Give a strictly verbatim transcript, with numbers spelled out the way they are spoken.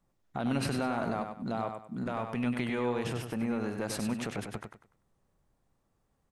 Al menos es la, la, la, la opinión que yo he sostenido desde hace mucho respecto.